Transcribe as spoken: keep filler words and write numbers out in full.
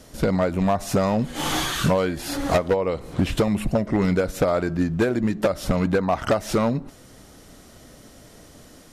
Isso é mais uma ação. Nós agora estamos concluindo essa área de delimitação e demarcação.